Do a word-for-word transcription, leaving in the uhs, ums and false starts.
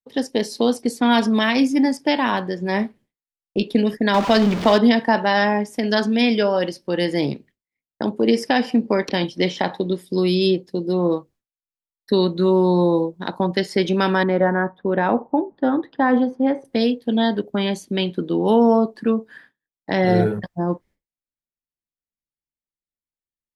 outras pessoas que são as mais inesperadas, né? E que no final podem, podem acabar sendo as melhores, por exemplo. Então, por isso que eu acho importante deixar tudo fluir, tudo, tudo acontecer de uma maneira natural, contanto que haja esse respeito, né? Do conhecimento do outro. É, É,